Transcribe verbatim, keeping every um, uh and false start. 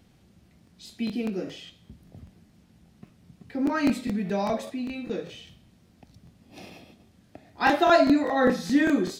Speak English. Come on, you stupid dog. Speak English. I thought you are Zeus.